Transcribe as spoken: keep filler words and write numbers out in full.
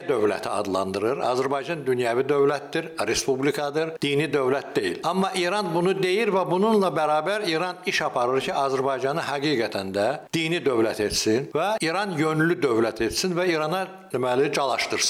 devleti adlandırır. Azerbaycan dünyevi devlettir, respublikadır, dini devlet değil. Ama İran bunu deyir ve bununla beraber İran iş aparır ki Azerbaycanı hakikaten de dini devlet etsin ve İran yönlü devlet etsin ve İran'a deməli calaşdırsın.